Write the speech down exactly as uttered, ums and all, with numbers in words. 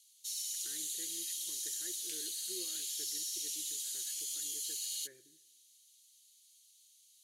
Rein technisch konnte Heizöl früher als der günstige Dieselkraftstoff eingesetzt werden.